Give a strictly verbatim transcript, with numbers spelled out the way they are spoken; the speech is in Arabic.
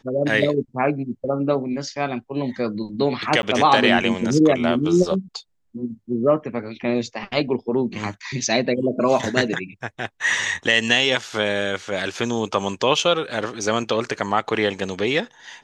الكلام ده ايوه، وتهاجم الكلام ده، والناس فعلا كلهم كانت ضدهم، كانت حتى بعض بتتريق من عليهم الناس الجماهير كلها الالمانيه. بالظبط. بالظبط، فكان كانوا يستحقوا الخروج مم. حتى ساعتها يقول لك روحوا بدري. لان هي في في ألفين وتمنتاشر، عرف- زي ما انت قلت كان معاها كوريا الجنوبيه،